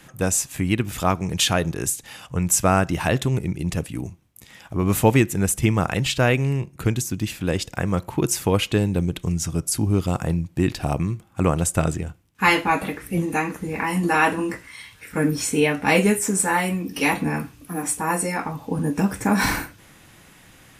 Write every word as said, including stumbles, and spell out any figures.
das für jede Befragung entscheidend ist, und zwar die Haltung im Interview. Aber bevor wir jetzt in das Thema einsteigen, könntest du dich vielleicht einmal kurz vorstellen, damit unsere Zuhörer ein Bild haben. Hallo Anastasia. Hi Patrick, vielen Dank für die Einladung. Ich freue mich sehr, bei dir zu sein. Gerne Anastasia, auch ohne Doktor.